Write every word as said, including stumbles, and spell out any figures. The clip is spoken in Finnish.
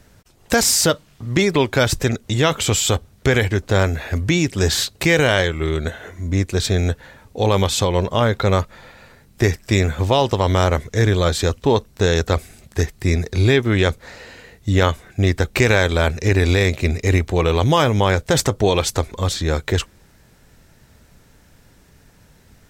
Tässä Beatlecastin jaksossa perehdytään Beatles-keräilyyn. Beatlesin olemassaolon aikana tehtiin valtava määrä erilaisia tuotteita, tehtiin levyjä ja niitä keräillään edelleenkin eri puolilla maailmaa. Ja tästä puolesta asiaa keskustellaan.